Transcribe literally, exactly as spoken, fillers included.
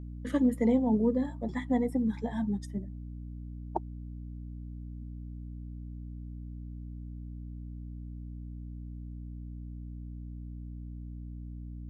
الصفة المثالية موجودة والّا إحنا لازم نخلقها بنفسنا؟